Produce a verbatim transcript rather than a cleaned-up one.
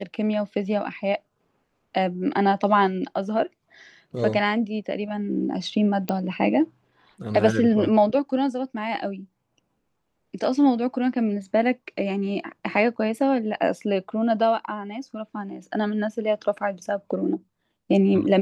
غير كيمياء وفيزياء وأحياء. أم، أنا طبعا أزهر، فكان اه عندي تقريبا عشرين مادة ولا حاجة. انا بس عارف اه الموضوع كورونا ظبط معايا قوي. انت اصلا موضوع كورونا كان بالنسبة لك يعني حاجة كويسة، ولا اصل كورونا ده وقع ناس ورفع ناس؟ انا من الناس اللي هي اترفعت بسبب كورونا، يعني لما